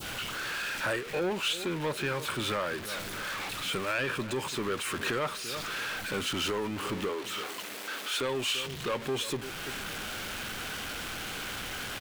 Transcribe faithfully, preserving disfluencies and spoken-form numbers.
Hij oogste wat hij had gezaaid. Zijn eigen dochter werd verkracht en zijn zoon gedood. Zelfs de apostel